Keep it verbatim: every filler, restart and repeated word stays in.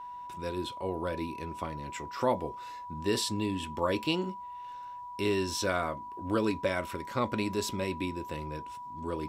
that is already in financial trouble. This news breaking is uh, really bad for the company. This may be the thing that really